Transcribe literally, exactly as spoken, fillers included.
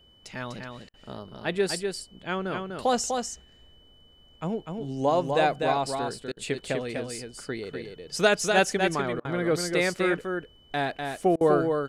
talent. talent. Um, I just, I just, I don't know. I don't know. Plus, plus, I don't, I don't love, love that, that roster, roster that Chip, that Chip Kelly, Kelly has, has created. created. So that's, that's, that's gonna that's be my order. I'm gonna go Stanford, Stanford at, at four, four